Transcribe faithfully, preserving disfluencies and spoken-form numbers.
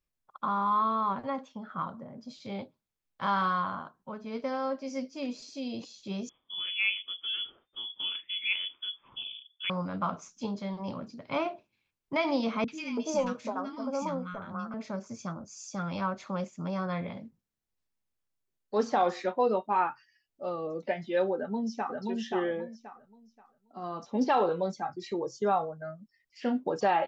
哦，那挺好的，就是啊、我觉得就是继续学习，我们保持竞争力。我觉得，哎，那你还记得你你记得你小时候的梦小时候的想吗？你梦想吗？那个时候是想想要成为什么样的人？我小时候的话，呃，感觉我的梦想就是，呃，从小我的梦想就是我希望我能生活在